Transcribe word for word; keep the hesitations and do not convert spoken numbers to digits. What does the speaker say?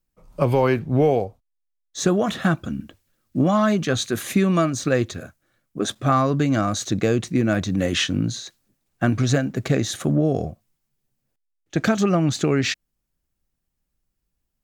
avoid war. So what happened? Why, just a few months later, was Powell being asked to go to the United Nations and present the case for war? To cut a long story short,